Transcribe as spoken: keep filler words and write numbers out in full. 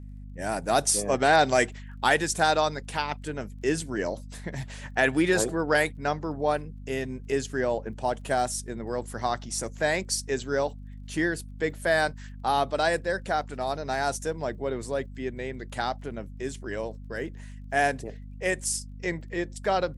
Yeah, that's yeah. a man. Like, I just had on the captain of Israel, and we just right. were ranked number one in Israel in podcasts in the world for hockey. So thanks, Israel. Cheers, big fan. Uh, but I had their captain on, and I asked him like what it was like being named the captain of Israel, right? And yeah. it's in, it's got to